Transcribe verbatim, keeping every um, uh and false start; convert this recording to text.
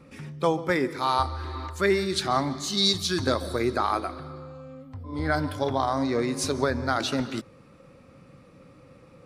都被他非常机智地回答了。弥兰陀王有一次问那仙比